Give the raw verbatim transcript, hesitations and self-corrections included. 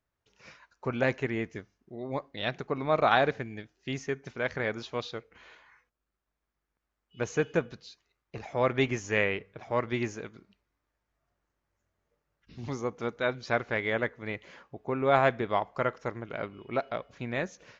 كلها كرييتيف و... يعني انت كل مره عارف ان في ست في الاخر هي ديش فاشر. بس انت بت... الحوار بيجي ازاي، الحوار بيجي ازاي؟ بالظبط، انت قاعد مش عارف هي جايه لك منين، وكل واحد بيبقى عبقري اكتر من اللي قبله. لا، وفي ناس